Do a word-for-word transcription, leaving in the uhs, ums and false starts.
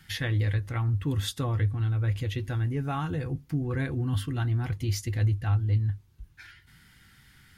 scegliere tra un tour storico nella vecchia città medievale oppure uno sull'anima artistica di Tallinn.